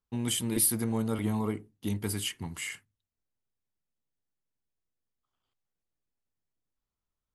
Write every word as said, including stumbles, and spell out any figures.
Onun dışında istediğim oyunlar genel olarak Game Pass'e çıkmamış.